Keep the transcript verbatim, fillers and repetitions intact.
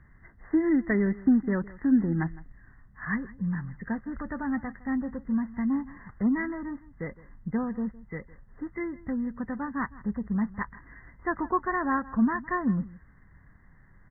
周囲という神経を包んでいます。はい、今難しい言葉がたくさん出てきましたね。エナメル質、上下質、翡髄という言葉が出てきました。さあ、ここからは細かい